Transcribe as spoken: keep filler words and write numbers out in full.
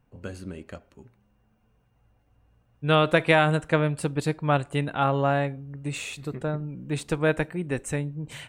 Bez make-upu. No tak já hnedka vím, co by řekl Martin, ale když to, ten, když to bude takový decentní,